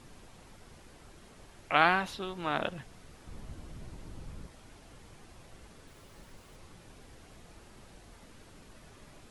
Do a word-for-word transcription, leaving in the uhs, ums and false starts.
Ah, su madre.